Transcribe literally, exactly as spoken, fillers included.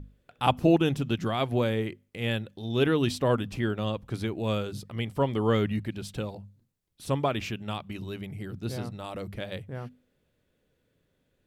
I pulled into the driveway and literally started tearing up because it was, I mean, from the road, you could just tell somebody should not be living here. This yeah. is not okay. Yeah.